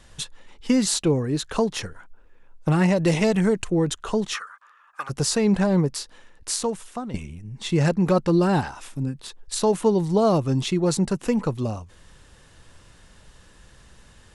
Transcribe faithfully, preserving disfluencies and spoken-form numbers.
His story is culture, and I had to head her towards culture. And at the same time, it's, it's so funny, and she hadn't got the laugh, and it's so full of love, and she wasn't to think of love.